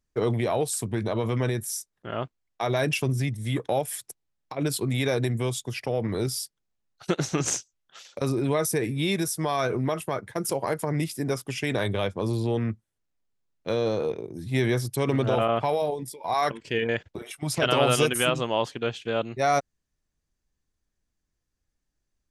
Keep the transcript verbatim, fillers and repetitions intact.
irgendwie auszubilden. Aber wenn man jetzt Ja. allein schon sieht, wie oft alles und jeder in dem Verse gestorben ist, also du hast ja jedes Mal und manchmal kannst du auch einfach nicht in das Geschehen eingreifen. Also so ein äh, hier, wie heißt das, Tournament Ja, of Power und so arg. okay. Ich muss halt Kann aber drauf dein setzen. Universum ausgelöscht werden. Ja,